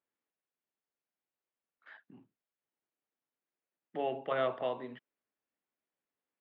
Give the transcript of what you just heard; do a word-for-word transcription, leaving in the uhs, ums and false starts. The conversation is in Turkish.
O, bayağı pahalıymış.